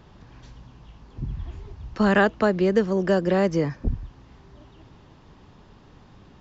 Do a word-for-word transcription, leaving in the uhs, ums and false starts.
парад победы в волгограде